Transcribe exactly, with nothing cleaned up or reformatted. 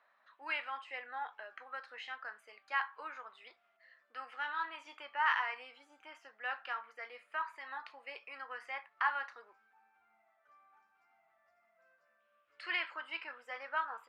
ou éventuellement euh, pour votre chien comme c'est le cas aujourd'hui. Donc vraiment n'hésitez pas à aller visiter ce blog car vous allez forcément trouver une recette à votre goût. Tous les produits que vous allez voir dans